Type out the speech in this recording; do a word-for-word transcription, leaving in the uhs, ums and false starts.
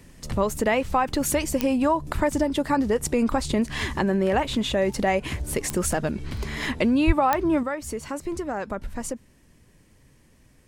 To the polls today, five till six to hear your presidential candidates being questioned, and then the election show today, six till seven. A new ride, Neurosis, has been developed by Professor